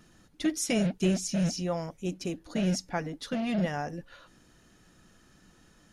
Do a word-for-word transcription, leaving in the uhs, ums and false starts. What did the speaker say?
Toutes ces décisions étaient prises par le tribunal